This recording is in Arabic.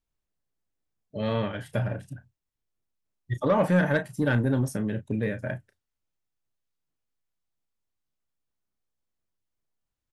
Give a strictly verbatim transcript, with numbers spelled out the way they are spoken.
اه عرفتها عرفتها. بيطلعوا فيها رحلات كتير عندنا مثلا من الكلية فعلا.